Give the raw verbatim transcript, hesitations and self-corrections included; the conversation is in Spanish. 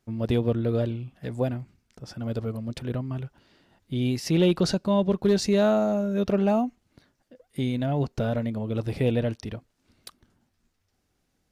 un motivo por lo cual es bueno. Entonces no me topé con muchos libros malos. Y sí leí cosas como por curiosidad de otros lados y no me gustaron y como que los dejé de leer al tiro.